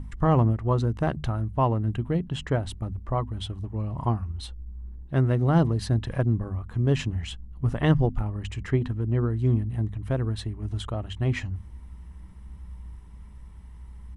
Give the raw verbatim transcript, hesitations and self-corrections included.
Parliament was at that time fallen into great distress by the progress of the royal arms, and they gladly sent to Edinburgh commissioners with ample powers to treat of a nearer union and confederacy with the Scottish nation.